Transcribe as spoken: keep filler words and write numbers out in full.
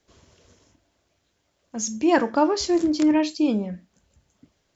сбер у кого сегодня день рождения